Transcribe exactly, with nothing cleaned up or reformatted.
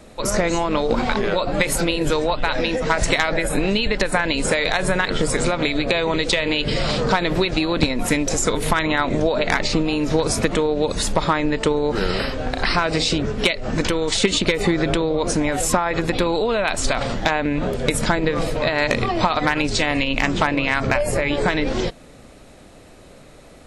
what's going on or what this means or what that means, how to get out of this. Neither does Annie. So as an actress, it's lovely. We go on a journey kind of with the audience into sort of finding out what it actually means, what's the door, what's behind the door, how does she get the door, should she go through the door, what's on the other side of the door, all of that stuff um, is kind of uh, part of Annie's journey and finding out that. So you kind of